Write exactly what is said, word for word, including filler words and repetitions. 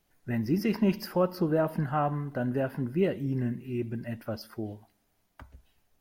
Wenn Sie sich nichts vorzuwerfen haben, dann werfen wir Ihnen eben etwas vor.